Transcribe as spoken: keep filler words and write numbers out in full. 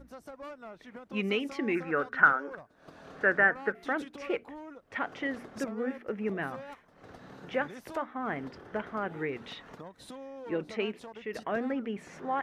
You need to move your tongue so that the front tip touches the roof of your mouth, just behind the hard ridge. Your teeth should only be slightly